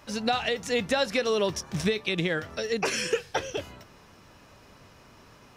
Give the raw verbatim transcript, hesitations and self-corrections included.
It's not, it's, it does get a little thick in here. It's,